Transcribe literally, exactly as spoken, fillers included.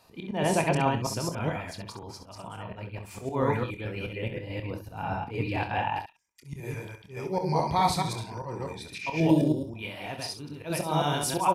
Even that second album, some of her has been cool stuff on it. Like in four, he really addicted with uh, Baby Got Back. Yeah, yeah. Well, my Posse's on Broadway. Oh, yeah, absolutely. That was on Swap